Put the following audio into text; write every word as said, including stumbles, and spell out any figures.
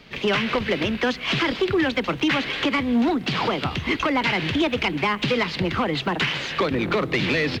Complementos, artículos deportivos que dan mucho juego, con la garantía de calidad de las mejores marcas. Con El Corte Inglés